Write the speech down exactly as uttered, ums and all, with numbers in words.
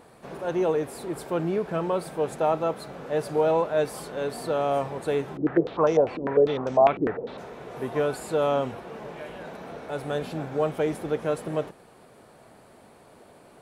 Ideal. It's it's for newcomers, for startups, as well as as uh, let's say the big players already in the market, because um, as mentioned, one face to the customer.